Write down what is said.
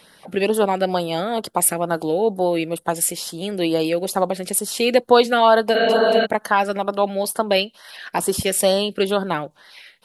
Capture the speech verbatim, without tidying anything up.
O primeiro Jornal da Manhã, que passava na Globo, e meus pais assistindo, e aí eu gostava bastante de assistir. E depois, na hora da- de ir pra casa, na hora do almoço também, assistia sempre o jornal.